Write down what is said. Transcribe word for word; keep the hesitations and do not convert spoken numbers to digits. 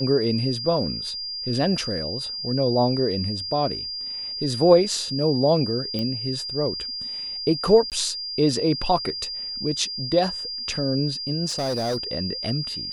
longer in his bones. His entrails were no longer in his body. His voice no longer in his throat. A corpse is a pocket which death turns inside out and empties.